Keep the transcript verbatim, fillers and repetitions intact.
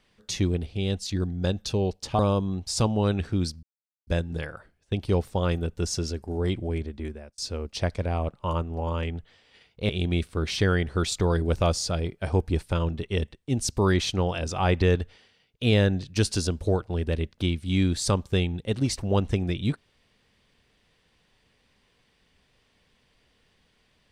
to enhance your mental t- from someone who's been there. I think you'll find that this is a great way to do that. So check it out online. And Amy for sharing her story with us. I, I hope you found it inspirational as I did. And just as importantly, that it gave you something, at least one thing that you